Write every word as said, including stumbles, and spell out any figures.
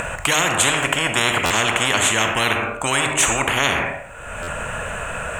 کیا جلد کی دیکھ بھال کی اشیاء پر کوئی چھوٹ ہے؟